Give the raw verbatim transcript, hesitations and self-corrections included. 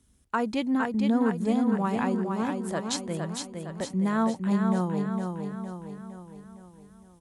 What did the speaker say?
I did not I did know not then know why I liked such things, but now I know.